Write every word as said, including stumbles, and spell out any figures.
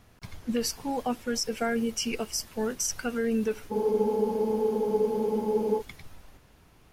The school offers a variety of sports covering the full